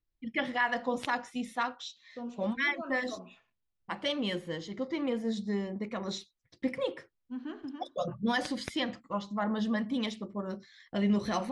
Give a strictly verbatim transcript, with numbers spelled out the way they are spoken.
ir carregada com sacos e sacos, somos com mantas. Ah, tem mesas, aquilo tem mesas de, daquelas de piquenique. Uhum, uhum. Mas, pronto, não é suficiente, gosto de levar umas mantinhas para pôr ali no relvado,